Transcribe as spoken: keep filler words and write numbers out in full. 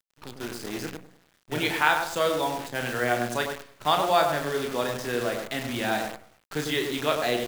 through the season. When you have so long to turn it around, it's like kind of why I've never really got into like N B A, because you you got A D